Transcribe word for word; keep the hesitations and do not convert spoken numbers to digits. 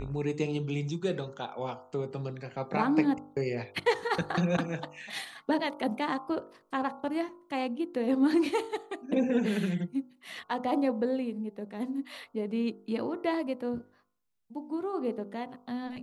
Murid yang nyebelin juga dong Kak, waktu temen Kakak praktek banget. Gitu ya. Banget kan Kak, aku karakternya kayak gitu emang. Agak nyebelin gitu kan. Jadi ya udah gitu. Bu guru gitu kan. Uh,